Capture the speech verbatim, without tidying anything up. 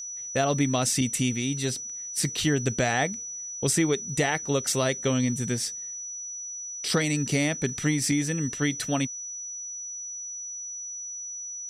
That'll be must-see T V. Just secured the bag. We'll see what Dak looks like going into this training camp and preseason and pre twenty.